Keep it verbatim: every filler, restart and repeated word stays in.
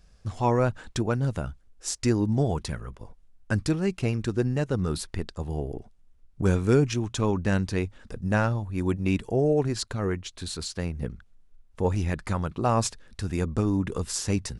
horror to another, still more terrible, until they came to the nethermost pit of all, where Virgil told Dante that now he would need all his courage to sustain him, for he had come at last to the abode of Satan.